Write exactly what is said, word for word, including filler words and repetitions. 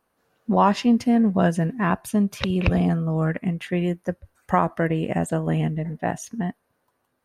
Washington was an absentee landlord and treated the property as a land investment.